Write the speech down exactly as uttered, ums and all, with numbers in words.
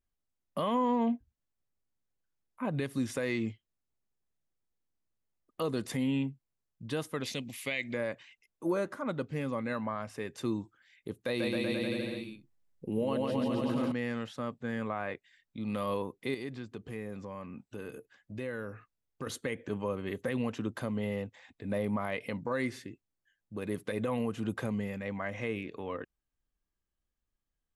Um, I definitely say other team, just for the simple fact that, well, it kind of depends on their mindset too. If they, they, they, they want to come in or something, like, you know, it, it just depends on the their perspective of it. If they want you to come in, then they might embrace it. But if they don't want you to come in, they might hate or